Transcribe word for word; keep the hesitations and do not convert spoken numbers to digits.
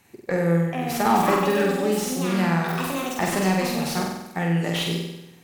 Heu, le ça en fait de l'euro il s'est mis à à s'énerver sur ça, à le lâcher.